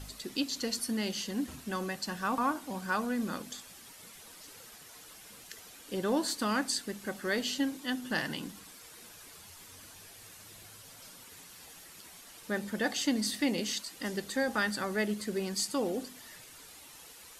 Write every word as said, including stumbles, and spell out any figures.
to each destination, no matter how far or how remote. It all starts with preparation and planning. When production is finished and the turbines are ready to be installed,